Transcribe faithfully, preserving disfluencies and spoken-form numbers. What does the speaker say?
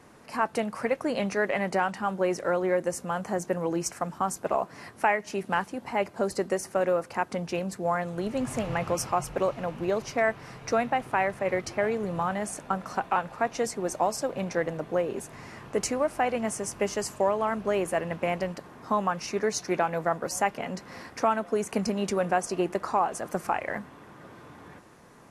Captain critically injured in a downtown blaze earlier this month has been released from hospital. Fire Chief Matthew Pegg posted this photo of Captain James Warren leaving Saint Michael's Hospital in a wheelchair, joined by firefighter Terry Limonis on, on crutches, who was also injured in the blaze. The two were fighting a suspicious four-alarm blaze at an abandoned home on Shooter Street on November second. Toronto police continue to investigate the cause of the fire.